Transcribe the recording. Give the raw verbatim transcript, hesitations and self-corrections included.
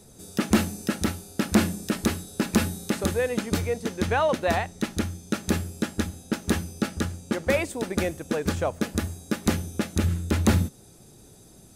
So then as you begin to develop that, your bass will begin to play the shuffle.